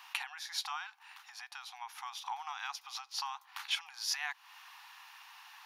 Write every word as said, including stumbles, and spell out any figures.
Camry Style. Hier seht ihr, das ist nochmal First Owner, Erstbesitzer. Schon eine sehr